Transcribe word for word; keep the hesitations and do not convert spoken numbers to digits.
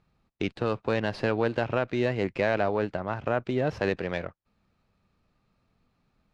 Y todos pueden hacer vueltas rápidas y el que haga la vuelta más rápida sale primero.